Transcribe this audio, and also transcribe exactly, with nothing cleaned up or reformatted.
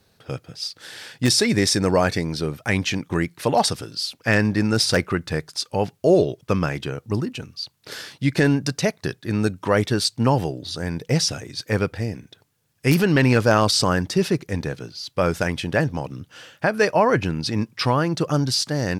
purpose. You see this in the writings of ancient Greek philosophers and in the sacred texts of all the major religions. You can detect it in the greatest novels and essays ever penned. Even many of our scientific endeavours, both ancient and modern, have their origins in trying to understand